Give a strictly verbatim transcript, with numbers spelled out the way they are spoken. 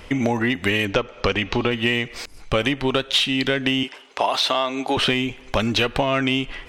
மொழி வேத பரிபுரையே பரிபுரச்சீரடி பாசாங்குசை பஞ்சபாணி